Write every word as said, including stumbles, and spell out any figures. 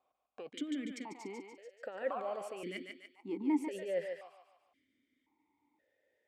Petrol அடிச்சாச்சு, card வேலை செய்யல, என்ன செய்ய?